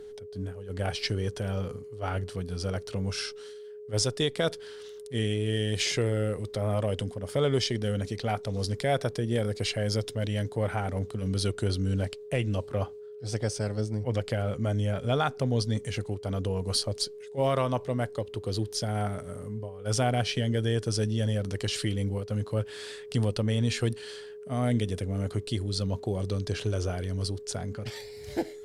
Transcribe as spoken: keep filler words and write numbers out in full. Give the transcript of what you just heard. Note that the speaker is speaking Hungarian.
tehát nehogy a gázcsövét elvágd, vagy az elektromos vezetéket, és uh, utána rajtunk van a felelősség, de ő nekik látamozni kell, tehát egy érdekes helyzet, mert ilyenkor három különböző közműnek egy napra össze kell szervezni. Oda kell mennie lelátamozni, és akkor utána dolgozhatsz. És arra a napra megkaptuk az utcába a lezárási engedélyt, ez egy ilyen érdekes feeling volt, amikor kim voltam én is, hogy ah, engedjetek már meg, hogy kihúzzam a kordont, és lezárjam az utcánkat.